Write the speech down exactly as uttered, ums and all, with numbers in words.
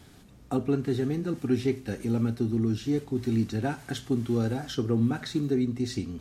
El plantejament del projecte i la metodologia que utilitzarà es puntuarà sobre un màxim de vint-i-cinc.